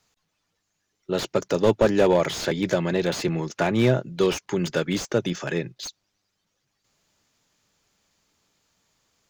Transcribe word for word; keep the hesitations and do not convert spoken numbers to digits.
L'espectador pot llavors seguir de manera simultània dos punts de vista diferents.